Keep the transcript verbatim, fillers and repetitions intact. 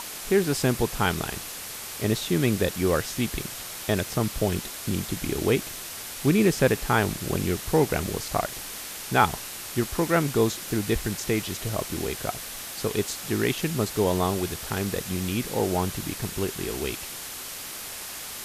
Here's a simple timeline, and assuming that you are sleeping and at some point need to be awake, we need to set a time when your program will start. Now, your program goes through different stages to help you wake up, so its duration must go along with the time that you need or want to be completely awake.